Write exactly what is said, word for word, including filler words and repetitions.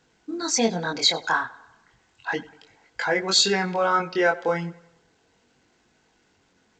どんな制度なんでしょうか。はい、介護支援ボランティアポイント